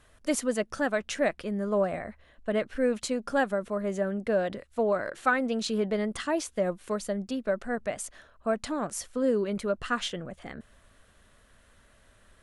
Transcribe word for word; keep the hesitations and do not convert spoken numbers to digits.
This was a clever trick in the lawyer, but it proved too clever for his own good, for, finding she had been enticed there for some deeper purpose, Hortense flew into a passion with him.